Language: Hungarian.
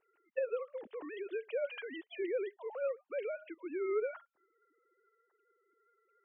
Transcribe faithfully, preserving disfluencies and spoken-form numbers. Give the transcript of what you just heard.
Ez azt mondtam még az önkel, segítségelik, komolyan, meglátjuk, hogy jövőre.